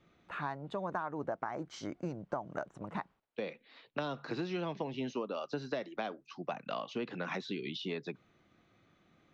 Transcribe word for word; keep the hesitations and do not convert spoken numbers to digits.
谈中国大陆的白纸运动了，怎么看？对，那可是就像凤馨说的，这是在礼拜五出版的，所以可能还是有一些这个